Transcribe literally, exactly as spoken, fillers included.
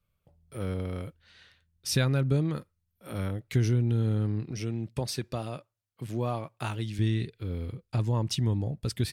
Euh, c'est un album euh, que je ne, je ne pensais pas voir arriver euh, avant un petit moment, parce que